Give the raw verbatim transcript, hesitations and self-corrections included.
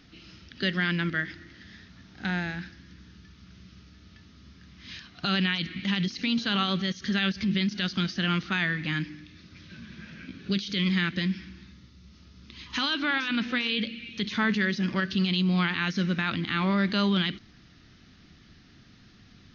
Good round number. Uh, oh, and I had to screenshot all of this because I was convinced I was going to set it on fire again, which didn't happen. However, I'm afraid the charger isn't working anymore as of about an hour ago when I